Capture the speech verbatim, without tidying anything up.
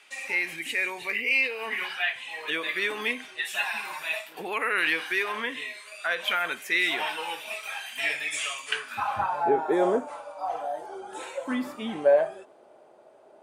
Here's the cat over here. You feel me? Word, you feel me? I trying to tell you. You feel me? Free ski, man.